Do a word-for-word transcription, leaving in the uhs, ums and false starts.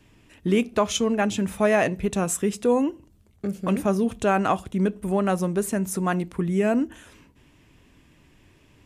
legt doch schon ganz schön Feuer in Peters Richtung mhm. und versucht dann auch die Mitbewohner so ein bisschen zu manipulieren.